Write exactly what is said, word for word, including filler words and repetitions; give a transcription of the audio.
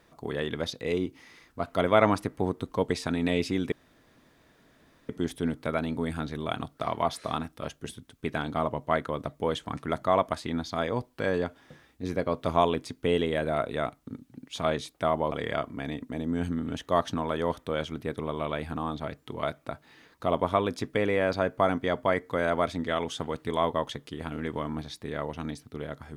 Ja Ilves ei, vaikka oli varmasti puhuttu kopissa, niin ei silti pystynyt tätä niin kuin ihan sillain ottaa vastaan, että olisi pystytty pitämään Kalpa paikoilta pois, vaan kyllä Kalpa siinä sai otteen ja, ja sitä kautta hallitsi peliä ja, ja sai sitten avaali ja meni, meni myöhemmin myös kaksi nolla johtoon ja se oli tietyllä lailla ihan ansaittua, että Kalpa hallitsi peliä ja sai parempia paikkoja ja varsinkin alussa voitti laukauksetkin ihan ylivoimaisesti ja osa niistä tuli aika hyvin.